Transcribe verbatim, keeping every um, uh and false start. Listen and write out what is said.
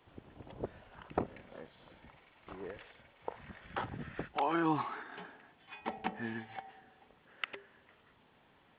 Yes. Oil. And